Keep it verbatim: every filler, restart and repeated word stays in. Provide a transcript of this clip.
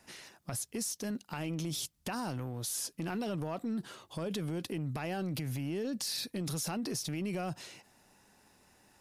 Was ist denn eigentlich da los? In anderen Worten, heute wird in Bayern gewählt. Interessant ist weniger,